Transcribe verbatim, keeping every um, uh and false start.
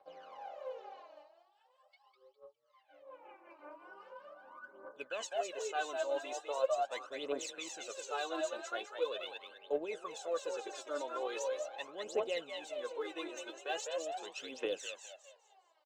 The best way to silence all these thoughts is by creating spaces of silence and tranquility, away from sources of external noise, and once again using your breathing is the best tool to achieve this.